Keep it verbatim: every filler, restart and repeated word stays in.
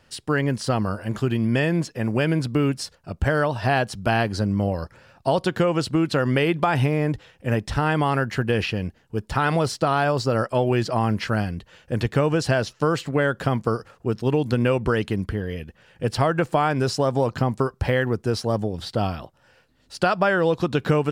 spring and summer, including men's and women's boots, apparel, hats, bags, and more. Altacovis boots are made by hand in a time-honored tradition with timeless styles that are always on trend. And Tecovas has first wear comfort with little to no break-in period. It's hard to find this level of comfort paired with this level of style. Stop by your local Tecovas